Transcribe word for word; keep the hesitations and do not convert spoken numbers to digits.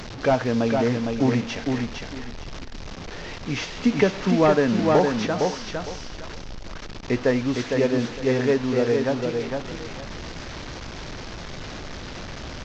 Gagemaire uritxa. Istikatuaren bortxaz, eta iguzkiaren erreduraren gatik,